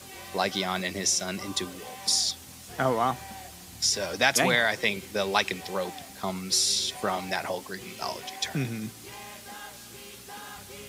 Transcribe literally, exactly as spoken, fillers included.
Lycaon and his son into wolves. Oh, wow. So that's Dang. where I think the lycanthrope comes from, that whole Greek mythology term. Mm-hmm.